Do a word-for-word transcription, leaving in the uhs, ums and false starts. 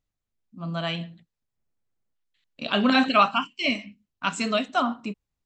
Mandar ahí. ¿Alguna vez trabajaste haciendo esto? Tip